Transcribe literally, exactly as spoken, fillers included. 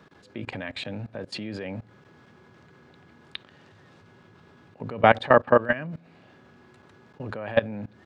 U S B connection that it's using. We'll go back to our program. We'll go ahead and